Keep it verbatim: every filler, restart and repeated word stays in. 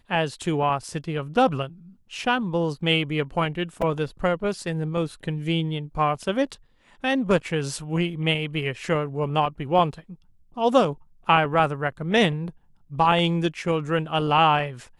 As to our city of Dublin, shambles may be appointed for this purpose in the most convenient parts of it, and butchers, we may be assured, will not be wanting, although I rather recommend buying the children alive,